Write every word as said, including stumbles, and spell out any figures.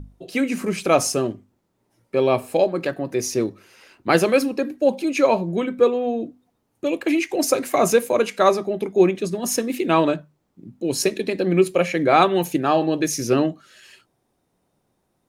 pouquinho de frustração pela forma que aconteceu, mas ao mesmo tempo um pouquinho de orgulho pelo, pelo que a gente consegue fazer fora de casa contra o Corinthians numa semifinal, né? Pô, cento e oitenta minutos para chegar numa final, numa decisão.